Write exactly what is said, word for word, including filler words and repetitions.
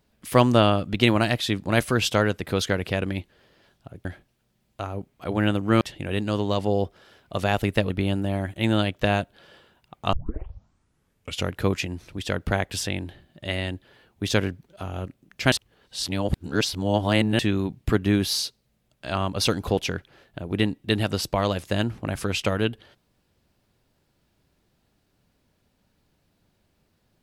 from the beginning, when I actually, when I first started at the Coast Guard Academy, uh, uh, I went in the room, you know, I didn't know the level of athlete that would be in there, anything like that. Uh, I started coaching, we started practicing, and we started uh, trying to produce um, a certain culture. Uh, we didn't didn't have the spar life then when I first started.